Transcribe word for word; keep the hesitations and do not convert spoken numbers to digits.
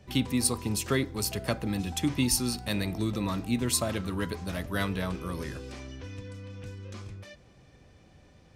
Keep these looking straight was to cut them into two pieces and then glue them on either side of the rivet that I ground down earlier.